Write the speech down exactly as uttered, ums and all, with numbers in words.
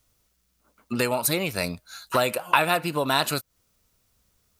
they won't say anything. Like, I've had people match with